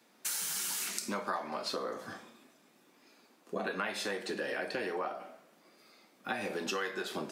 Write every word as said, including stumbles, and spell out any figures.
No problem whatsoever. What a nice shave today, I tell you what. I have enjoyed this one.